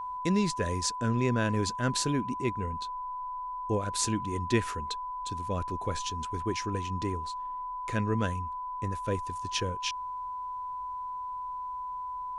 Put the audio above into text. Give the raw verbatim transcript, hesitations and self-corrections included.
In these days, only a man who is absolutely ignorant or absolutely indifferent to the vital questions with which religion deals can remain in the faith of the Church.